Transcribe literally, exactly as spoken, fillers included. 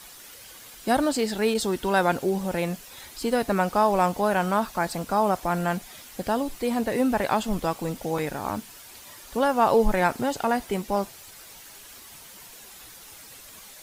Jarno siis riisui tulevan uhrin, sitoi tämän kaulaan koiran nahkaisen kaulapannan ja talutti häntä ympäri asuntoa kuin koiraa. Tulevaa uhria myös alettiin polt...